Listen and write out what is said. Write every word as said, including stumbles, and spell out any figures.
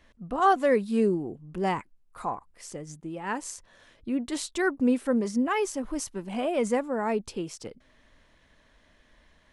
"Bother you, Black Cock," says the ass. "You disturbed me from as nice a wisp of hay as ever I tasted."